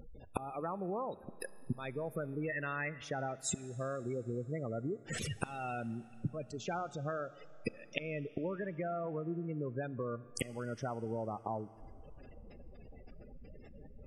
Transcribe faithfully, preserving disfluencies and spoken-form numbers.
uh, around the world. My girlfriend Leah and I, shout out to her. Leah, if you're listening, I love you. Um, but to shout out to her, and we're going to go, we're leaving in November, and we're going to travel the world. I'll, I'll